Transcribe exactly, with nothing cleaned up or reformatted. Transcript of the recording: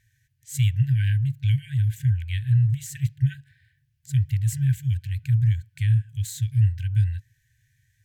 Siden har jeg blitt glad i å følge en viss rytme, samtidig som jeg foretrekker å bruke også andre bønner.